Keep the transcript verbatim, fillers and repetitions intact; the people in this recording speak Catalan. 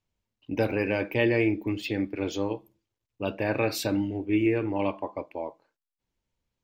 Darrere aquella inconscient presó, la terra se'm movia molt a poc a poc.